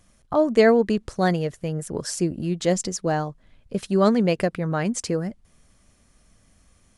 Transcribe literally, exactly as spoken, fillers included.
Oh, there will be plenty of things that will suit you just as well if you only make up your minds to it.